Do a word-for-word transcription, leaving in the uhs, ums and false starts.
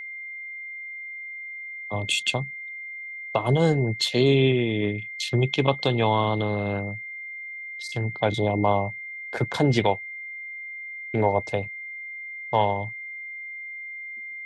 아, 진짜? 나는 제일 재밌게 봤던 영화는 지금까지 아마 극한 직업인 것 같아. 어,